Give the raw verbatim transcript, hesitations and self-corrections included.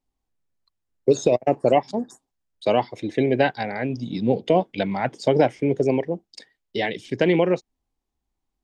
بص انا بصراحه، بصراحه في الفيلم ده انا عندي نقطه لما قعدت اتفرجت على الفيلم كذا مره، يعني في تاني مره